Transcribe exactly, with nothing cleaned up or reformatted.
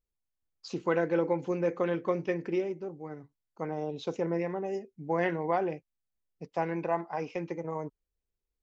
Si fuera que lo confundes con el content creator, bueno, con el social media manager, bueno, vale. Están en RAM, hay gente que no